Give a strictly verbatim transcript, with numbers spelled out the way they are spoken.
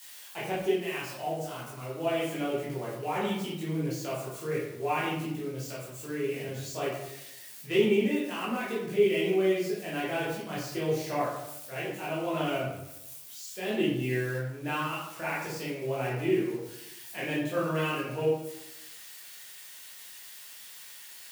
I kept getting asked all the time from my wife and other people, like, why do you keep doing this stuff for free? Why do you keep doing this stuff for free? And it's just like, they need it. I'm not getting paid anyways, and I got to keep my skills sharp, right? I don't want to spend a year not practicing what I do and then turn around and hope